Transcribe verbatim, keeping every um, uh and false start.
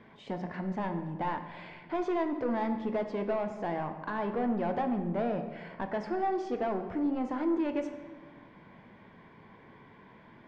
주셔서 감사합니다. 한 시간 동안 귀가 즐거웠어요. 아, 이건 여담인데 아까 소연 씨가 오프닝에서 한디에게